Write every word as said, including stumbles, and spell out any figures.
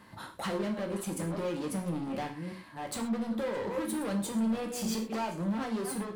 관련법이 제정될 예정입니다. 정부는 또 호주 원주민의 지식과 문화예술을